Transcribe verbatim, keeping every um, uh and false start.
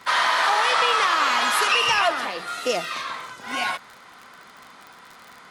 Oh, it'd be nice. It'd be nice. Okay, here. Yeah.